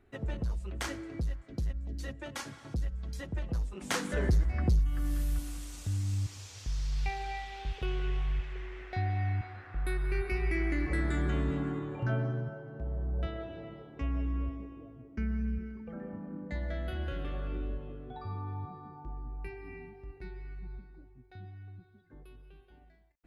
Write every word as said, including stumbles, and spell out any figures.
Dipping auf dem Dipping, Dipping, Dipping, Dipping auf dem Scissor.